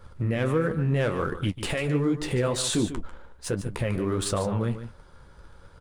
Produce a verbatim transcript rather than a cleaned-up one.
"Never, never eat kangaroo tail soup," said the kangaroo solemnly.